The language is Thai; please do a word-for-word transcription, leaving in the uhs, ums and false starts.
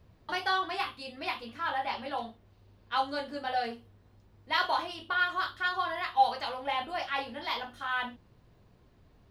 ไม่ต้องไม่อยากกินไม่อยากกินข้าวแล้วแดกไม่ลงเอาเงินคืนมาเลยแล้วบอกให้ป้าข้างห้องนั้นออกจากโรงแรมด้วยไออยู่นั่นแหละรำคาญ